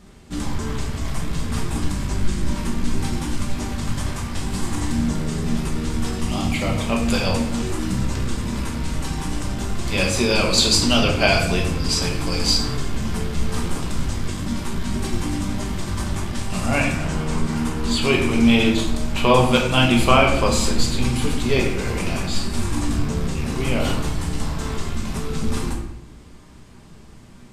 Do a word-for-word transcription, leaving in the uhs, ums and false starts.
On truck, up the hill. Yeah, see, that was just another path leading to the same place. Alright. Sweet, we made twelve ninety-five plus sixteen fifty-eight. Very nice. Here we are.